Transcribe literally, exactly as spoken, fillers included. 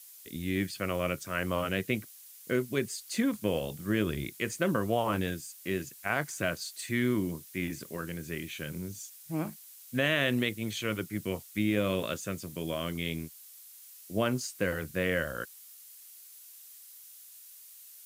you've spent a lot of time on. I think it's twofold, really. It's number one is is access to these organizations, huh? Then making sure that people feel a sense of belonging once they're there.